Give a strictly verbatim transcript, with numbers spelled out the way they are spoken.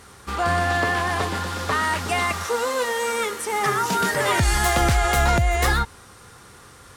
I got cruel intentions.